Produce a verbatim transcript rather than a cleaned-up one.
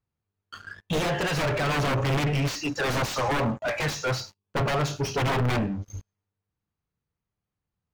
Hi ha tres arcades al primer pis i tres al segon, aquestes tapades posteriorment.